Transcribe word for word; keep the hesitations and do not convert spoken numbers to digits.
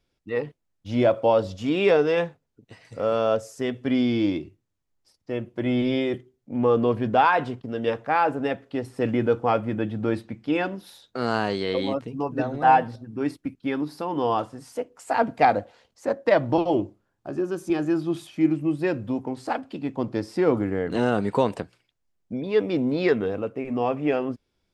né? Dia após dia, né? Uh, sempre, sempre uma novidade aqui na minha casa, né? Porque você lida com a vida de dois pequenos. Ai, Então, aí as tem que dar uma. novidades de dois pequenos são nossas. Você que sabe, cara, isso é até bom. Às vezes, assim, às vezes os filhos nos educam. Sabe o que que aconteceu, Guilherme? Ah, me conta. Minha menina, ela tem nove anos.